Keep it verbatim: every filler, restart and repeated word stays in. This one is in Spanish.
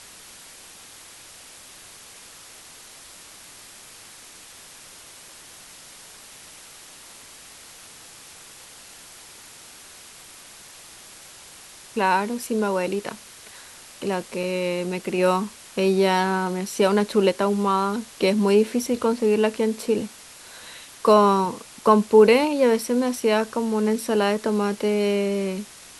Claro, sí, mi abuelita, la que me crió, ella me hacía una chuleta ahumada que es muy difícil conseguirla aquí en Chile. Con, con puré y a veces me hacía como una ensalada de tomate